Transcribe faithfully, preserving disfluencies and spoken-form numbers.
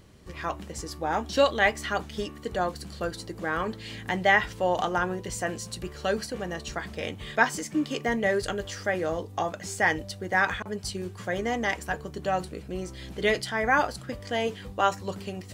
help this as well. Short legs help keep the dogs close to the ground and therefore allowing the scents to be closer when they're tracking. Bassets can keep their nose on a trail of scent without having to crane their necks like other dogs, which means they don't tire out as quickly whilst looking